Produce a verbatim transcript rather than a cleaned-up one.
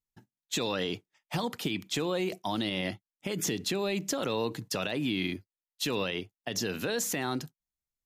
Joy. Help keep Joy on air. Head to joy dot org dot a u. Joy, a diverse sound